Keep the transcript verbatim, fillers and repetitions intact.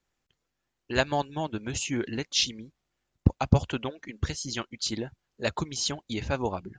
L'amendement de Monsieur Letchimy apporte donc une précision utile : la commission y est favorable.